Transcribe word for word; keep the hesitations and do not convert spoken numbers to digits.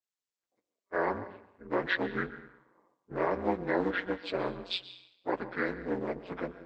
And, eventually, man will nourish their sons, where the game will once again